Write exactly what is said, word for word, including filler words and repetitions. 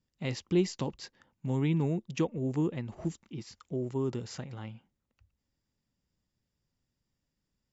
As play stopped, Moreno jogged over and hoofed it over the sideline.